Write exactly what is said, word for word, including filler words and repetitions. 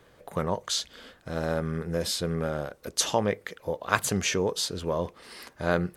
Equinox. Um, there's some uh, atomic or atom shorts as well. Um,